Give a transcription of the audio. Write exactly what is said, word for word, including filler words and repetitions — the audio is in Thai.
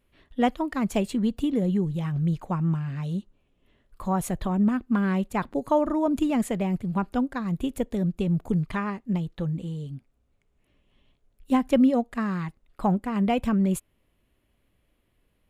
และต้องการใช้ชีวิตที่เหลืออยู่อย่างมีความหมายข้อสะท้อนมากมายจากผู้เข้าร่วมที่ยังแสดงถึงความต้องการที่จะเติมเต็มคุณค่าในตนเองอยากจะมีโอกาสของการได้ทำใน